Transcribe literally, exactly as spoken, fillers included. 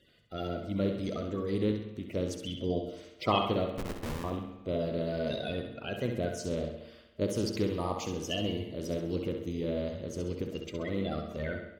Uh, he might be underrated because people chalk it up to fun, but uh, I, I think that's a that's as good an option as any. As I look at the uh, as I look at the terrain out there,